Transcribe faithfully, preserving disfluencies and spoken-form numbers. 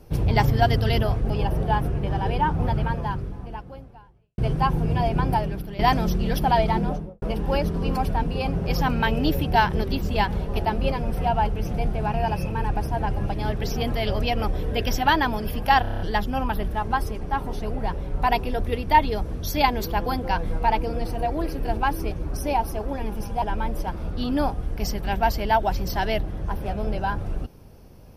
En la ciudad de Toledo y en la ciudad de Talavera, una demanda de la cuenca del Tajo y una demanda de los toledanos y los talaveranos. Después tuvimos también esa magnífica noticia que también anunciaba el presidente Barreda la semana pasada, acompañado del presidente del Gobierno, de que se van a modificar las normas del trasvase Tajo-Segura para que lo prioritario sea nuestra cuenca, para que donde se regule ese trasvase sea según la necesidad de La Mancha y no que se trasvase el agua sin saber hacia dónde va.